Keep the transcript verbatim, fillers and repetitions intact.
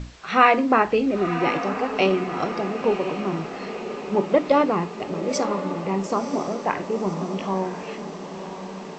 hai đến ba tiếng để mình dạy cho các em ở trong cái khu vực của mình. Mục đích đó là tại bởi lý sao mình đang sống ở tại cái vùng nông thôn,